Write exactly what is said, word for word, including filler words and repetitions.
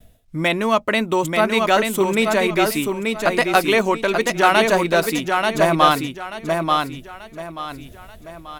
ਮੈਨੂੰ ਆਪਣੇ ਦੋਸਤਾਂ ਦੀ ਗੱਲ ਸੁਣਨੀ ਚਾਹੀਦੀ ਸੀ ਅਤੇ ਅਗਲੇ ਹੋਟਲ ਵਿੱਚ ਜਾਣਾ ਚਾਹੀਦਾ ਸੀ। ਮਹਿਮਾਨ ਮਹਿਮਾਨ ਮਹਿਮਾਨ ਮਹਿਮਾਨ